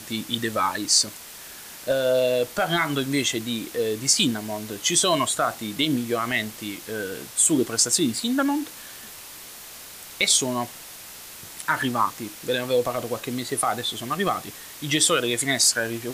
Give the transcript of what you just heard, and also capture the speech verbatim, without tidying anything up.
i device. Eh, parlando invece di, eh, di Cinnamon, ci sono stati dei miglioramenti eh, sulle prestazioni di Cinnamon e sono arrivati, ve ne avevo parlato qualche mese fa, adesso sono arrivati, i gestori delle finestre